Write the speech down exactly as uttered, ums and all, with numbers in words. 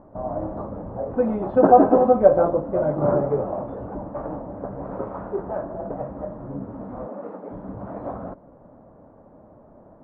次出発するときはちゃんとつけないといけないけど。